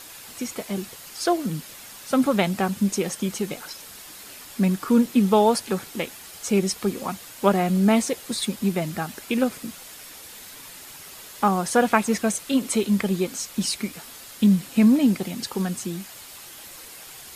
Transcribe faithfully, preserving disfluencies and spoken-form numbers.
Sidst af alt solen, som får vanddampen til at stige til værs. Men kun i vores luftlag tættest på jorden, hvor der er en masse usynlig vanddamp i luften. Og så er der faktisk også en til ingrediens i skyer. En hemmelig ingrediens, kunne man sige.